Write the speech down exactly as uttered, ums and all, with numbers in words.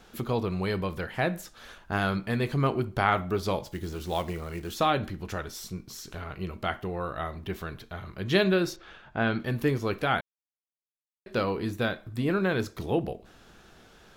difficult and way above their heads, um, and they come out with bad results because there's lobbying on either side and people try to, uh, you know, backdoor um, different um, agendas um, and things like that. Though is that the internet is global.